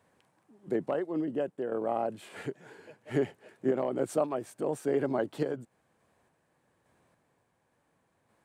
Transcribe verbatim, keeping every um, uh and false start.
They bite when we get there, Raj. You know, and that's something I still say to my kids.